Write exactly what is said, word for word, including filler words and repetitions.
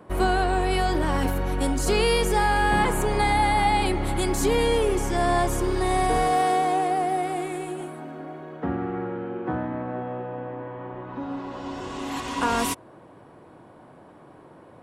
For your life in Jesus' name, in Jesus' name. I